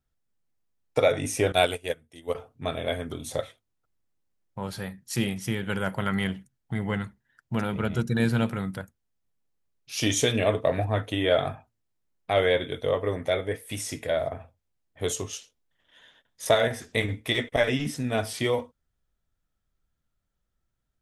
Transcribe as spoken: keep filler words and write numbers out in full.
Tradicionales y antiguas maneras de endulzar. O sea, sí, sí, es verdad, con la miel. Muy bueno. Bueno, de pronto Ujú. tienes una pregunta. Sí, señor, vamos aquí a, a ver, yo te voy a preguntar de física, Jesús. ¿Sabes en qué país nació